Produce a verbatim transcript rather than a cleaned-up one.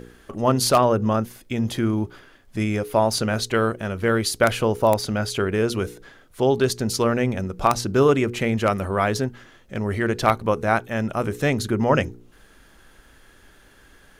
One solid month into the fall semester, and a very special fall semester it is, with full distance learning and the possibility of change on the horizon. And we're here to talk about that and other things. Good morning.